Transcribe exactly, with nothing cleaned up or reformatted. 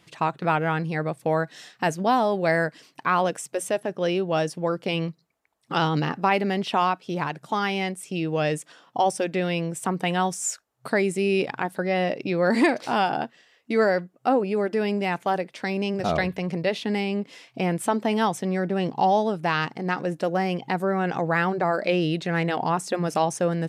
talked about it on here before as well, where Alex specifically was working um, at Vitamin Shop. He had clients. He was also doing something else crazy. I forget. You were... Uh, You were, oh, you were doing the athletic training, the oh. strength and conditioning, and something else. And you were doing all of that. And that was delaying everyone around our age. And I know Austin was also in the